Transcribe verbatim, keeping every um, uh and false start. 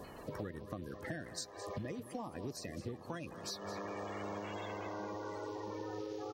separated from their parents, may fly with sandhill cranes.